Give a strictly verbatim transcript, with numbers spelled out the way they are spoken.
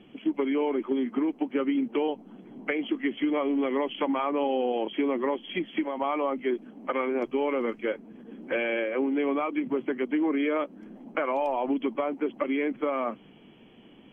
superiore con il gruppo che ha vinto, penso che sia una, una grossa mano, sia una grossissima mano anche per l'allenatore, perché è un neonato in questa categoria, però ha avuto tanta esperienza